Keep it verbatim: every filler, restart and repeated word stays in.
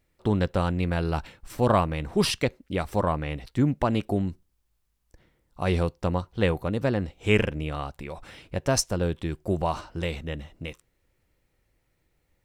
tunnetaan nimellä foramen huske ja foramen tympanicum, aiheuttama leukanivelen herniaatio, ja tästä löytyy kuva lehden net.